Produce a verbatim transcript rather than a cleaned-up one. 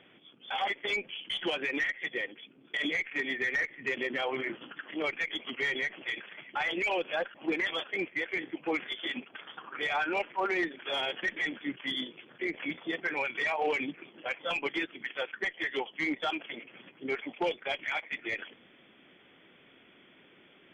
I think it was an accident. An accident is an accident, and I will, you know, take it to be an accident. I know that whenever things happen to politicians, they are not always uh, taken to be things which happen on their own, but somebody has to be suspected of doing something, you know, to cause that accident.